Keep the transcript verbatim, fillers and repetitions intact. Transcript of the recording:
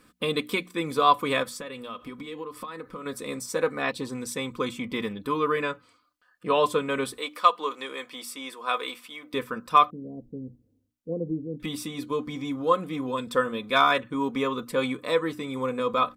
And to kick things off, we have setting up. You'll be able to find opponents and set up matches in the same place you did in the duel arena. You'll also notice a couple of new N P Cs will have a few different talking options. One of these N P Cs will be the one v one tournament guide, who will be able to tell you everything you want to know about